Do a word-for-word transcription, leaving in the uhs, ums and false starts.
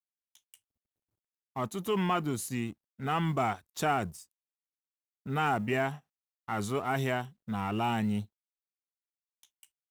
Ọtụtụ mmadụ si na mba Chad na-abịa azụ ahịa n'ala anyị.